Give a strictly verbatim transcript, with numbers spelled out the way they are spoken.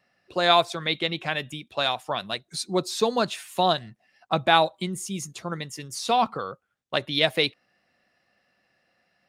playoffs or make any kind of deep playoff run. Like what's so much fun about in-season tournaments in soccer, like the F A